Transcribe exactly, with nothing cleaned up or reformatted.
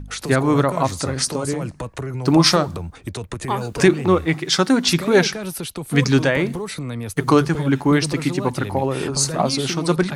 Що я вибрав автора історії, тому що ти, ну, що ти очікуєш від людей, і коли ти публікуєш такі типу приколи з фразою, що за бред?